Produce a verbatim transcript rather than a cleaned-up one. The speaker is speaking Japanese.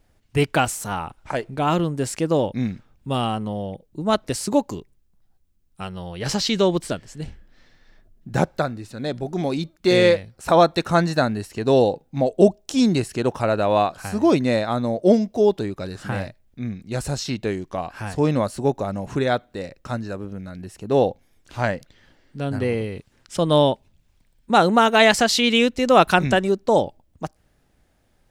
でかさがあるんですけど、はい、うん、まああの馬ってすごくあの優しい動物なんですね。だったんですよね。僕も行って、えー、触って感じたんですけど、もう大きいんですけど体はすごいね、はい、あの温厚というかですね、はい、うん、優しいというか、はい、そういうのはすごくあの触れ合って感じた部分なんですけど、はい、なんでそのまあ馬が優しい理由っていうのは簡単に言うと、うん、まあ、